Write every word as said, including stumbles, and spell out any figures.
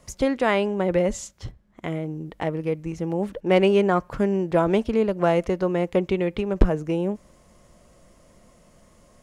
Still trying my best and I will get these removed. मैंने ये नाखून ड्रामे के लिए लगवाए थे तो मैं कंटिन्यूटी में फंस गई हूँ.